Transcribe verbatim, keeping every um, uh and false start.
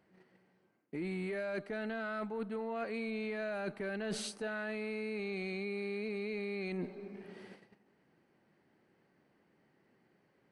إياك نعبد وإياك نستعين